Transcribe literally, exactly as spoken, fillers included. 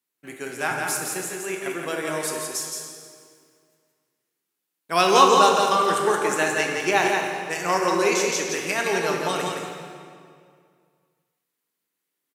Because that statistically, everybody else is. Now, what I love about the Founders' work is that they get that in our relationship, the handling of money,